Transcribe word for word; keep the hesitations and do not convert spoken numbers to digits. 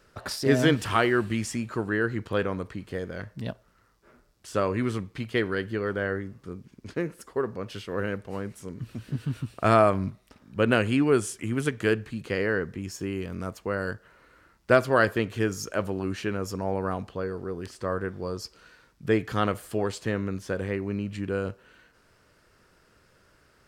His yeah. entire B C career, he played on the P K there. Yep. So he was a P K regular there. He, he scored a bunch of shorthand points, and um, but no, he was he was a good P K-er at B C, and that's where that's where I think his evolution as an all-around player really started. Was they kind of forced him and said, "Hey, we need you to